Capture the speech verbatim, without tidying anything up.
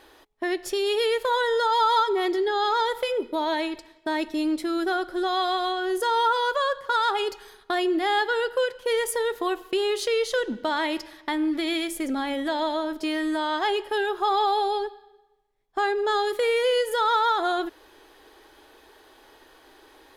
Her teeth are long and nothing white, liking to the claws of a kite. I never could kiss her for fear she should bite, and this is my love, dear, like her whole. Her mouth is of